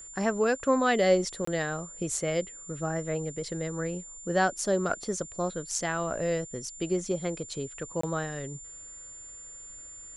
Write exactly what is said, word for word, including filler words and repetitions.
"I have worked all my days till now," he said, reviving a bitter memory, "without so much as a plot of sour earth as big as your handkerchief to call my own."